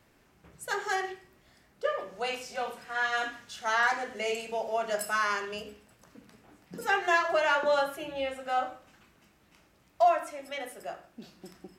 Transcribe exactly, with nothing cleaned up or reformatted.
So, honey, don't waste your time trying to label or define me. Because I'm not what I was ten years ago or ten minutes ago.